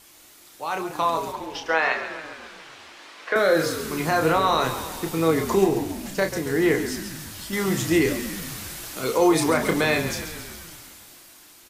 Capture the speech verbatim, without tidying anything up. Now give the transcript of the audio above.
Why do we call it the cool strand? Because when you have it on, people know you're cool. Protecting your ears, huge deal. I always recommend